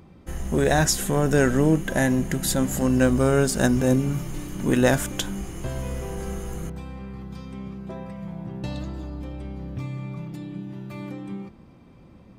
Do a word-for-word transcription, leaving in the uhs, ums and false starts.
We asked for the route and took some phone numbers, and then we left.